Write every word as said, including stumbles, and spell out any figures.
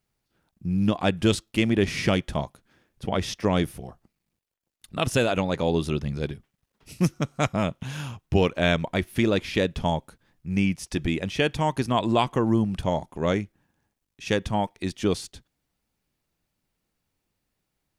No, I just give me the shite talk. It's what I strive for. Not to say that I don't like all those other things I do. But um, I feel like Shed Talk needs to be, and Shed Talk is not locker room talk, right? Shed Talk is just